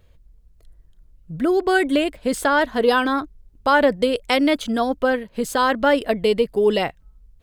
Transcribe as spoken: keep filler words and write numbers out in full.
Blue bird lake Hisar, Haryana, Bharat दे NH नौ पर हिसार ब्हाई अड्डे दे कोल ऐ।